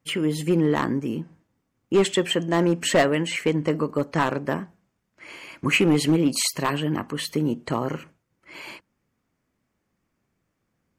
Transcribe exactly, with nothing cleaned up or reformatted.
wróciły z Winlandii. Jeszcze przed nami przełęcz świętego Gotarda. Musimy zmylić straże na pustyni Tor.